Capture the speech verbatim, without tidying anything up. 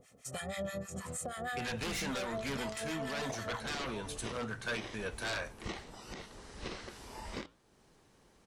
In addition, they were given two Ranger battalions to undertake the attack.